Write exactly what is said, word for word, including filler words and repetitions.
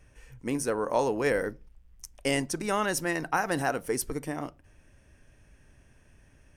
means that we're all aware. And to be honest, man, I haven't had a Facebook account